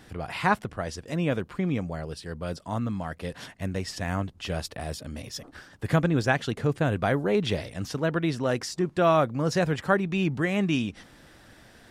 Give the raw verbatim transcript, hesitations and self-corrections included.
at about half the price of any other premium wireless earbuds on the market, and they sound just as amazing. The company was actually co-founded by Ray J and celebrities like Snoop Dogg, Melissa Etheridge, Cardi B, Brandy.